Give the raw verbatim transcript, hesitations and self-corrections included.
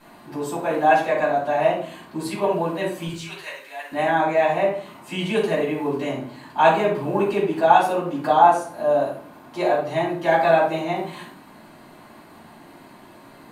दोषों का इलाज क्या कराता है, तो उसी को हम बोलते हैं फिजियोथेरेपी। नया आ गया है फिजियोथेरेपी बोलते हैं। आगे भ्रूण के विकास और विकास के अध्ययन क्या कराते हैं,